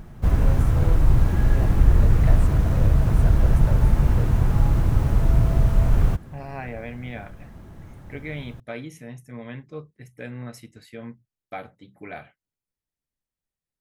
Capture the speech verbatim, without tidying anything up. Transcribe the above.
Ay, a ver, mira, creo que mi país en este momento está en una situación particular.